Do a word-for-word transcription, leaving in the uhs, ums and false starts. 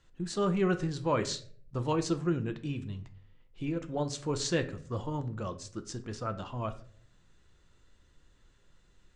Whoso heareth his voice, the voice of Rune at evening, he at once forsaketh the home gods that sit beside the hearth.